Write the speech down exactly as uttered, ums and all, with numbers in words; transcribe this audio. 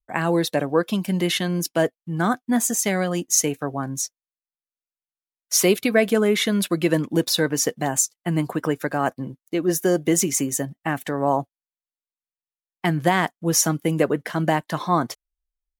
hours, better working conditions, but not necessarily safer ones. Safety regulations were given lip service at best and then quickly forgotten. It was the busy season, after all. And that was something that would come back to haunt